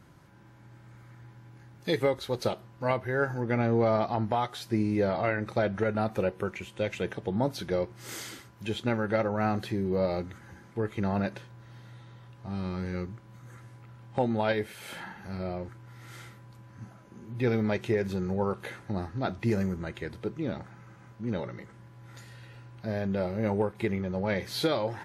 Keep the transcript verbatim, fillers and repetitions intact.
Hey folks, what's up? Rob here. We're going to uh, unbox the uh, Ironclad Dreadnought that I purchased actually a couple months ago. Just never got around to uh, working on it. Uh, you know, home life, uh, dealing with my kids and work. Well, not dealing with my kids, but you know, you know what I mean. And uh, you know, work getting in the way. So